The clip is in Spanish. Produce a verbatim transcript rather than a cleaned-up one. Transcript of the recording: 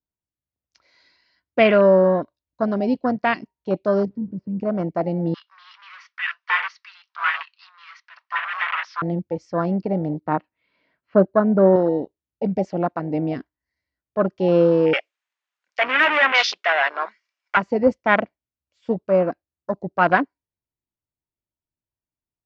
Pero cuando me di cuenta que todo esto empezó a incrementar en mí, mi mi despertar espiritual y mi despertar de la razón empezó a incrementar, fue cuando empezó la pandemia, porque tenía una vida muy agitada, ¿no? Pasé de estar súper ocupada